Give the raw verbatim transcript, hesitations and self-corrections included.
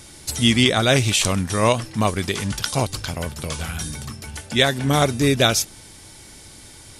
دستگیری علیهشان را مورد انتقاد قرار دادند. یک مرد دست